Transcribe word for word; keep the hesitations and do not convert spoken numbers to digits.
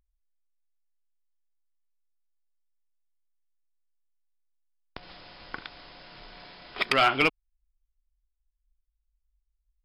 Right, I'm going to